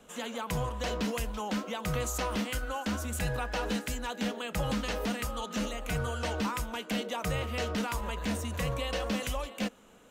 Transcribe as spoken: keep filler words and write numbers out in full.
Si hay amor del bueno y aunque es ajeno, si se trata de ti nadie me pone freno. Dile que no lo ama y que ya deje el drama y que si te quiere verlo y que